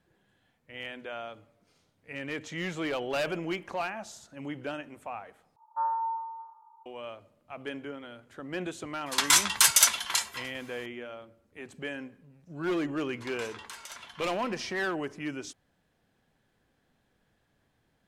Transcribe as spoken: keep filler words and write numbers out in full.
And uh, and it's usually an eleven-week class, and we've done it in five. So, uh, I've been doing a tremendous amount of reading, and a uh, it's been really, really good. But I wanted to share with you this.